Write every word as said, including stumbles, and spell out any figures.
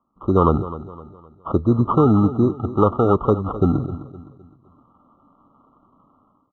C'est dans l'année. Cette déduction est limitée au plafond retraite disponible.